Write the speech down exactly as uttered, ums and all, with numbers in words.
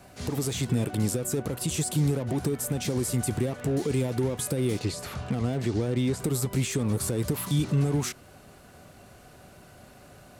Правозащитная организация практически не работает с начала сентября по ряду обстоятельств. Она ввела реестр запрещенных сайтов и нарушений.